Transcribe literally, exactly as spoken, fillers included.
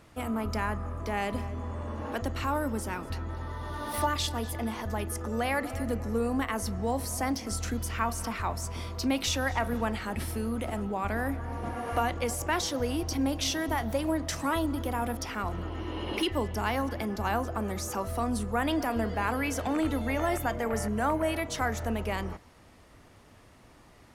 and my dad dead, but the power was out. Flashlights and headlights glared through the gloom as Wolf sent his troops house to house to make sure everyone had food and water, but especially to make sure that they weren't trying to get out of town. People dialed and dialed on their cell phones, running down their batteries only to realize that there was no way to charge them again.